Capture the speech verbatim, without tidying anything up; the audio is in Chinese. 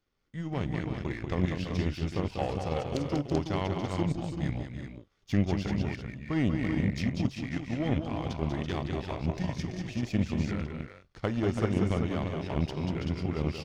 豫外年会当地时间十三号在欧洲国家卢森堡闭幕。经过审议，贝宁、吉布提、卢旺达成为亚联行第九批新成员。开业三年半的亚联行成员数量是